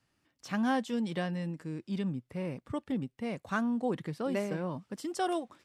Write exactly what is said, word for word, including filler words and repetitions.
장하준이라는 그 이름 밑에 프로필 밑에 광고 이렇게 써 있어요. 네. 그러니까 진짜로